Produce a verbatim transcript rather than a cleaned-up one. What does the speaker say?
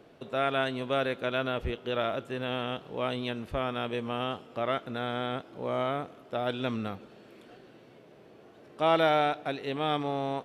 تعالى أن يبارك لنا في قراءتنا وأن ينفعنا بما قرأنا وتعلمنا. قال الإمام